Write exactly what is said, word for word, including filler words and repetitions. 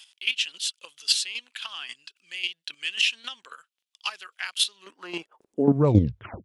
Agents of the same kind may diminish in number, either absolutely or relatively.